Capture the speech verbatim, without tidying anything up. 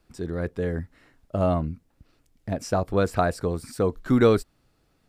It's right there um, at Southwest High School. So kudos